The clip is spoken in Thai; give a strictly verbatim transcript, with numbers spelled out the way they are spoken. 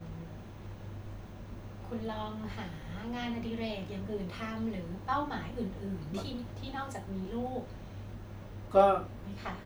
คุณลองหางานอดิเรกอย่างอื่นทำหรือเป้าหมายอื่นๆที่ที่นอกจากมีลูกก็ไม่ค่ะ